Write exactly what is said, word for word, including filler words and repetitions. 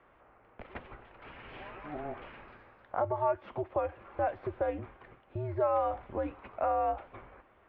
I'm a hard scupper, that's the thing. He's uh like uh